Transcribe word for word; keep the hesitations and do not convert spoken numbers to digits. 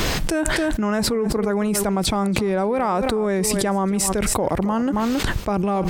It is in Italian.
non è solo protagonista ma ci ha anche lavorato e si chiama mister Corman, parla